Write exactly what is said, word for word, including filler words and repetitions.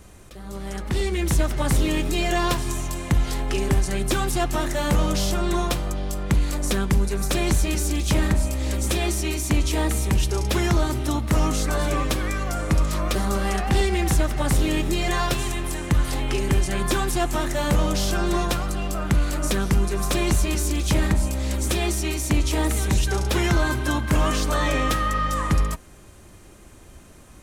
Давай обнимемся в последний раз и разойдемся по-хорошему. Забудем здесь и сейчас, здесь и сейчас все, что было, то прошлое. Давай обнимемся в последний раз и разойдемся по-хорошему. Забудем здесь и сейчас, здесь и сейчас все, что было, то прошлое.